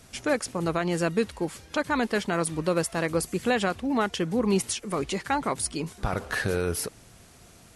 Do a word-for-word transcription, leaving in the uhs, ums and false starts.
wyeksponowanie zabytków. Czekamy też na rozbudowę starego spichlerza, tłumaczy burmistrz Wojciech Kankowski. Park z